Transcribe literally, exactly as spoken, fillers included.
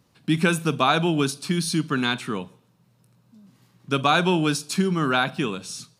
Because the Bible was too supernatural. The Bible was too miraculous.